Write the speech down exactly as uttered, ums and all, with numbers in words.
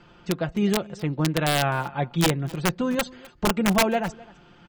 Castillo se encuentra aquí en nuestros estudios porque nos va a hablar